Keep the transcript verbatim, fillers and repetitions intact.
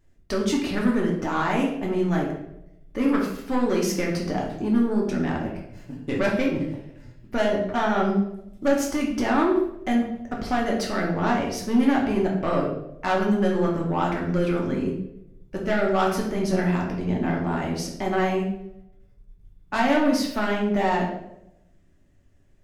don't you care we're going to die? I mean, like, they were fully scared to death. You know, a little dramatic, right? But um, let's dig down and apply that to our lives. We may not be in the boat, out in the middle of the water, literally, but there are lots of things that are happening in our lives. And I, I always find that